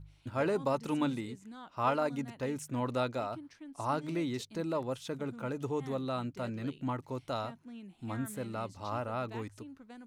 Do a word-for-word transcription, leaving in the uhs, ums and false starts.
ಹಳೆ ಬಾತ್ರೂಮಲ್ಲಿ ಹಾಳಾಗಿದ್ ಟೈಲ್ಸ್ ನೋಡ್ದಾಗ ಆಗ್ಲೇ ಎಷ್ಟೆಲ್ಲ ವರ್ಷಗಳ್ ಕಳೆದ್ಹೋದ್ವಲ ಅಂತ ನೆನ್ಪ್ ಮಾಡ್ಕೋತಾ ಮನ್ಸೆಲ್ಲ ಭಾರ ಆಗೋಯ್ತು.